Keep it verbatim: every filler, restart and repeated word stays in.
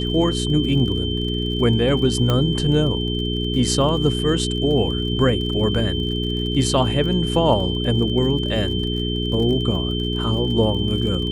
towards New England, when there was none to know. He saw the first oar break or bend. He saw heaven fall and the world end. O God, how long ago?